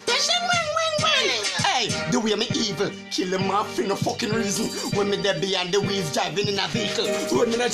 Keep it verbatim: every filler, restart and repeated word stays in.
Hey, the way me evil, kill them off for no fucking reason. When me there behind the wheels driving in a vehicle. When me not